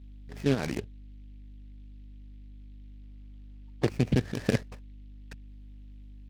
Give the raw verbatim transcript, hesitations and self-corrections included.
escenario.